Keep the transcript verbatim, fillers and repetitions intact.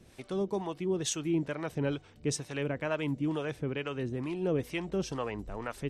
Y todo con motivo de su Día Internacional, que se celebra cada veintiuno de febrero desde mil novecientos noventa, una fecha